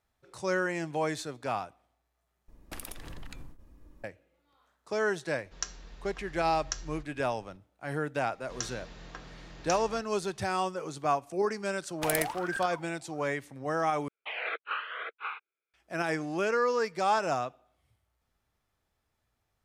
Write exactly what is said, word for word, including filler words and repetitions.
clarion voice of God. Hey, clear as day. Quit your job, move to Delavan. I heard that. That was it. Delavan was a town that was about forty minutes away, forty-five minutes away from where I was. And I literally got up